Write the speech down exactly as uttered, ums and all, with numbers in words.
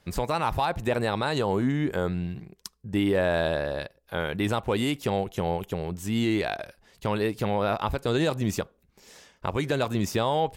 Ils sont en affaires, puis dernièrement, ils ont eu euh, des, euh, euh, des employés qui ont, qui ont, qui ont dit... Euh, qui ont, qui ont, en fait, qui ont donné leur démission. Employés qui donnent leur démission,